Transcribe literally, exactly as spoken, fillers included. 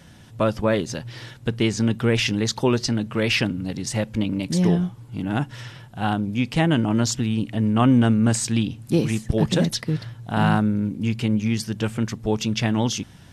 both ways. Uh, but there's an aggression, let's call it an aggression that is happening next yeah. door, you know. Um, you can anonymously, anonymously yes. report okay, it. That's good. Um, you can use the different reporting channels. You